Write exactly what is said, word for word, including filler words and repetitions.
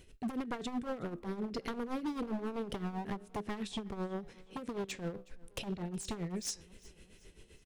Then a bedroom door opened, and a lady in a morning gown of the fashionable heliotrope came downstairs.